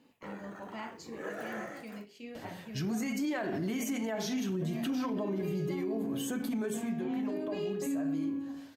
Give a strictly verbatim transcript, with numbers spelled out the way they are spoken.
Je vous ai dit, hein, les énergies, je vous dis toujours dans mes vidéos, ceux qui me suivent depuis longtemps, vous le savez,